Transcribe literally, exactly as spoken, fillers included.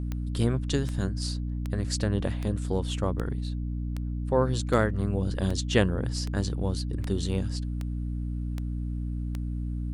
He came up to the fence and extended a handful of strawberries, for his gardening was as generous as it was enthusiastic.